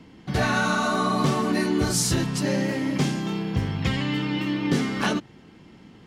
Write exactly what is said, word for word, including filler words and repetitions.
Down in the city.